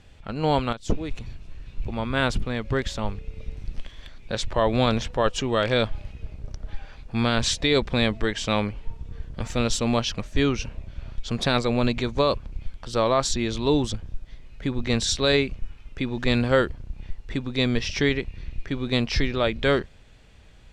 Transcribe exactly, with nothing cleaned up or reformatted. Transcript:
I know I'm not tweaking, but my mind's playing bricks on me. That's part one. That's part two right here. My mind's still playing bricks on me. I'm feeling so much confusion. Sometimes I want to give up, because all I see is losing. People getting slayed, people getting hurt, people getting mistreated, people getting treated like dirt.